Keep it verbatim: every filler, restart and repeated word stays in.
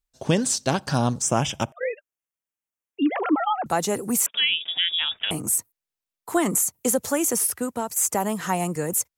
quince.com slash upgrade. Budget, we things. Quince is a place to scoop up stunning high-end goods